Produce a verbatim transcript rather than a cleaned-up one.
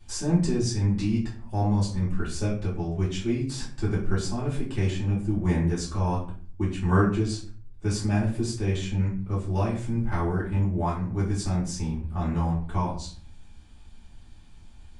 Scent is indeed almost imperceptible, which leads to the personification of the wind as God, which merges this manifestation of life and power in one with its unseen, unknown cause.